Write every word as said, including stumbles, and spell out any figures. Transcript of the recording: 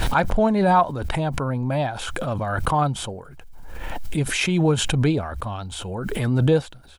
I pointed out the tampering mask of our consort, if she was to be our consort, in the distance.